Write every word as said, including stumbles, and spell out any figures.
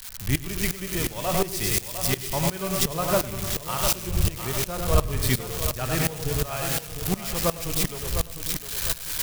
বিবৃতিগুলিতে বলা হয়েছে যে সম্মেলন চলাকালীন আটশো জনকে গ্রেফতার করা হয়েছিল, যাদের মধ্যে প্রায় কুড়ি শতাংশ ছিল